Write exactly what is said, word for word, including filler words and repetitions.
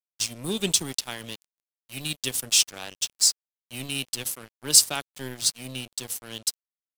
As you move into retirement, you need different strategies. You need different risk factors. You need different